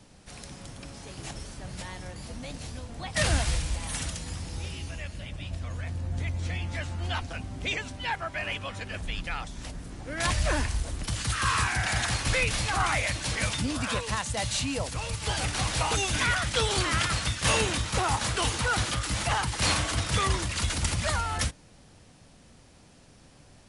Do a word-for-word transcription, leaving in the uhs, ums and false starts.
Some manner of dimensional weapon. Even if they be correct, it changes nothing. He has never been able to defeat us. Keep trying, you. Need to get past that shield.